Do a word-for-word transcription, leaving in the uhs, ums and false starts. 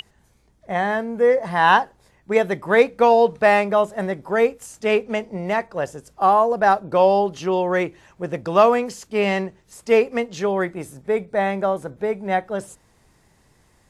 and the hat. We have the great gold bangles and the great statement necklace. It's all about gold jewelry with the glowing skin, statement jewelry pieces, big bangles, a big necklace.